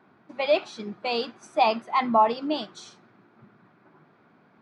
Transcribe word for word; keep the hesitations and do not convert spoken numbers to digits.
Direction, faith, sex, and body image.